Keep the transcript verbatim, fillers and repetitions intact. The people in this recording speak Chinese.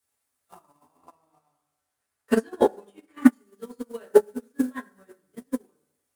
哦，可是我不去看，其实都是为了，我不是漫威，但是我